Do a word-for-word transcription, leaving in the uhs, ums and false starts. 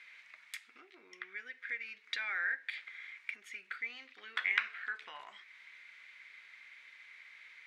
Ooh, really pretty dark. You can see green, blue, and purple.